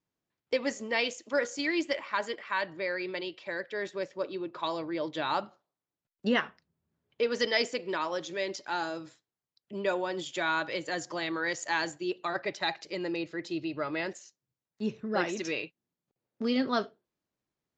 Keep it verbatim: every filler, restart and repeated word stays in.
it was nice for a series that hasn't had very many characters with what you would call a real job. Yeah. It was a nice acknowledgement of no one's job is as glamorous as the architect in the made-for-T V romance. Yeah, right. Likes to be. We didn't love